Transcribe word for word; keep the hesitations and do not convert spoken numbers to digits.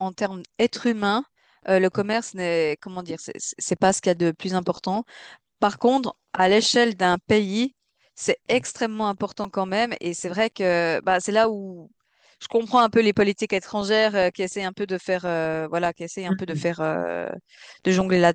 en termes être humain, euh, le commerce n'est, comment dire, c'est c'est pas ce qu'il y a de plus important. Par contre, à l'échelle d'un pays, c'est extrêmement important quand même. Et c'est vrai que bah, c'est là où je comprends un peu les politiques étrangères euh, qui essaient un peu de faire, euh, voilà, qui essaient un peu de faire, euh, de jongler là